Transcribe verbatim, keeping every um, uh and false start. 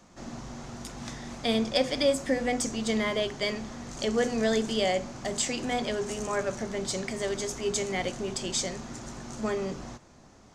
And if it is proven to be genetic, then it wouldn't really be a, a treatment, it would be more of a prevention, because it would just be a genetic mutation when